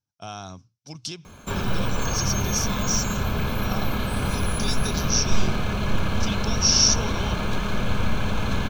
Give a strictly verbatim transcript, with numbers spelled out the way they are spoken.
Ah, porque perdão, acontece essa licença. Ah, trinta de junho, o Filipão chorou.